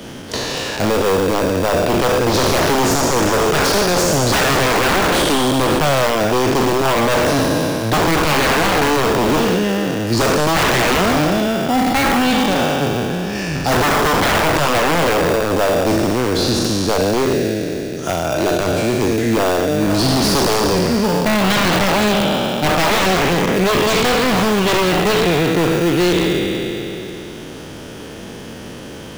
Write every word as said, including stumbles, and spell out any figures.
Alors, euh, peut-être déjà calculer ça pour votre personne, si vous avez un regard, parce que vous n'avez pas été de moi en matin, de côté à la main, vous êtes mort à la main, avoir compris à la main, on va découvrir aussi ce qui vous a amené à la peinture et puis à nous initier dans les... Mais pourquoi vous avez fait que je te faisais